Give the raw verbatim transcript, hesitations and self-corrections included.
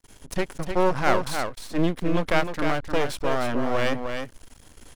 Take the whole house, and you can look after my place while I am away.